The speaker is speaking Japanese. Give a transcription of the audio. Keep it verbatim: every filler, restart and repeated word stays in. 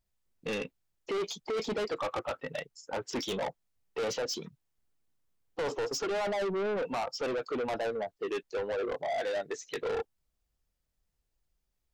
うん。定期、定期代とかかかってないです。あ、月の電車賃。そうそうそう。それはない分、まあ、それが車代になってるって思えば、まあ、あれなんですけど、